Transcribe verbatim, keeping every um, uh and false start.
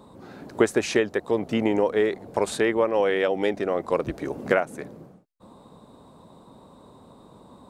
queste scelte continuino e proseguano e aumentino ancora di più. Grazie.